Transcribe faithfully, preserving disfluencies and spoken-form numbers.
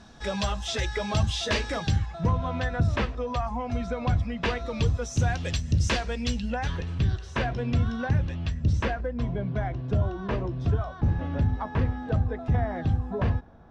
'em up, shake 'em up, shake 'em. Roll 'em in a circle of homies and watch me break 'em with a seven, seven eleven, seven eleven, seven even back door, little Joe. I picked up the cash flow.